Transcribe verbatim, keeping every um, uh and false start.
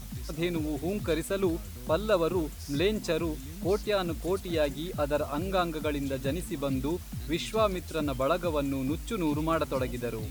ಧೇನುವು ಹೂಂಕರಿಸಲು ಪಲ್ಲವರು ಮ್ಲೇಂಚರು ಕೋಟ್ಯಾನುಕೋಟಿಯಾಗಿ ಅದರ ಅಂಗಾಂಗಗಳಿಂದ ಜನಿಸಿ ಬಂದು ವಿಶ್ವಾಮಿತ್ರನ ಬಳಗವನ್ನು ನುಚ್ಚುನೂರು ಮಾಡತೊಡಗಿದರು.